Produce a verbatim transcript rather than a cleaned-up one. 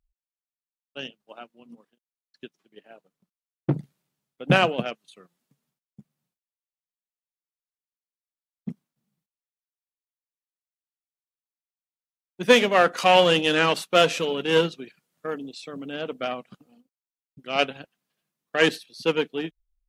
We'll have one more hymn. It's good to be having. But now we'll have the sermon. We think of our calling and how special it is. We heard in the sermonette about God, Christ specifically,